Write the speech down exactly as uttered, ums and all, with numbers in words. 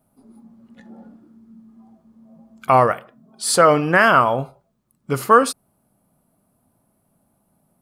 All right, so now the first